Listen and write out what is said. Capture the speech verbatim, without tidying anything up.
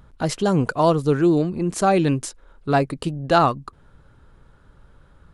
I slunk out of the room in silence like a kicked dog.